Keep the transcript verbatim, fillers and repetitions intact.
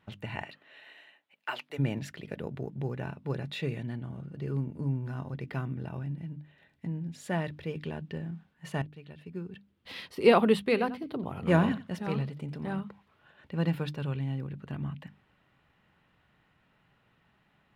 allt det här. Allt det mänskliga då, båda, båda könen och det unga och det gamla och en, en, en särpräglad, särpräglad figur. Så, ja, har du spelat Tinto Marabou? Ja, jag spelade ja. Tinto Marabou. Ja. Det var den första rollen jag gjorde på Dramaten.